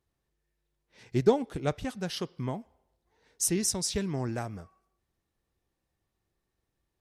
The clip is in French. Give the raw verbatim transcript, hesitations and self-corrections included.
Et donc, la pierre d'achoppement, c'est essentiellement l'âme.